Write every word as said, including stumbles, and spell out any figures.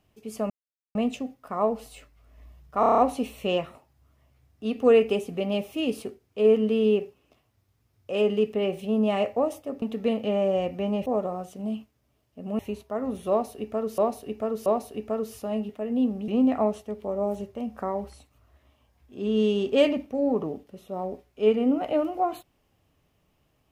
especialmente o cálcio, cálcio e ferro. E por ele ter esse benefício, ele, ele previne a osteoporose, é, beneficiosa, né? É muito difícil para os ossos, e para os ossos, e para os ossos, e para o sangue, para o inimigo. A osteoporose tem cálcio. E ele puro, pessoal, ele não, eu não gosto.